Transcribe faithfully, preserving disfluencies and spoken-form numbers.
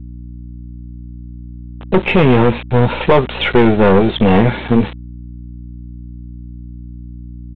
Okay, I've uh, flogged through those now, and